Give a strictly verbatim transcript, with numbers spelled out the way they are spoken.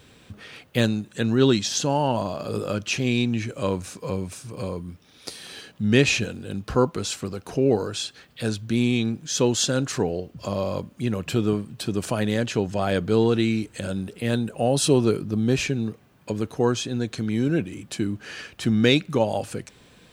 and and really saw a, a change of of um, mission and purpose for the course as being so central, uh, you know, to the to the financial viability and and also the, the mission of the course in the community to to make golf